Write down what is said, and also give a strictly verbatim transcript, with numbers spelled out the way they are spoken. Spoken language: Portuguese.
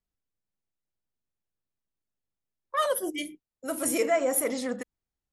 Ah, não fazia, não fazia ideia, a sério, juro.